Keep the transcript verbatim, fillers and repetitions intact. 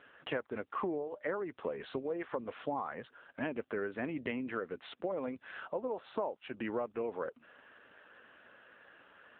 kept in a cool, airy place away from the flies, and if there is any danger of it spoiling, a little salt should be rubbed over it.